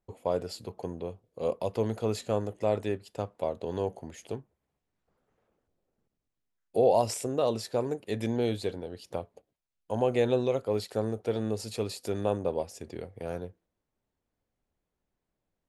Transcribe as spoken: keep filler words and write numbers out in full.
Çok faydası dokundu. E, Atomik Alışkanlıklar diye bir kitap vardı. Onu okumuştum. O aslında alışkanlık edinme üzerine bir kitap. Ama genel olarak alışkanlıkların nasıl çalıştığından da bahsediyor. Yani